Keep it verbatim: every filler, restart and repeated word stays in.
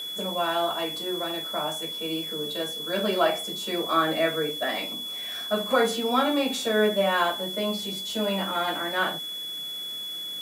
Once in a while, I do run across a kitty who just really likes to chew on everything. Of course, you want to make sure that the things she's chewing on are not